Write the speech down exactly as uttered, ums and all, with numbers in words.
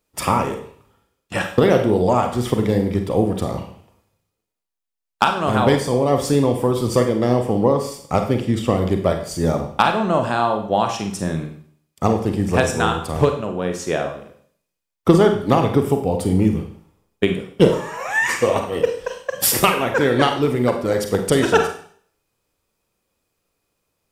tired. Yeah. They got to do a lot just for the game to get to overtime. I don't know and how. Based on what I've seen on first and second down from Russ, I think he's trying to get back to Seattle. I don't know how Washington I don't think he's has not overtime. putting away Seattle yet. Because they're not a good football team either. Bingo. Yeah. So, I mean, it's not like they're not living up to expectations.